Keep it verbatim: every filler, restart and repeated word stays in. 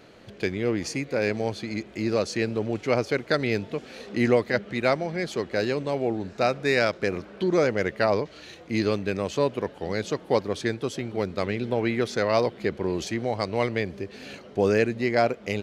Hemos tenido visitas, hemos ido haciendo muchos acercamientos y lo que aspiramos es eso, que haya una voluntad de apertura de mercado y donde nosotros con esos cuatrocientos cincuenta mil novillos cebados que producimos anualmente poder llegar en